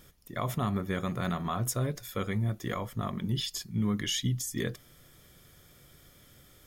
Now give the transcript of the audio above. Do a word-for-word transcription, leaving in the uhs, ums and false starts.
Die Aufnahme während einer Mahlzeit verringert die Aufnahme nicht, nur geschieht sie etwas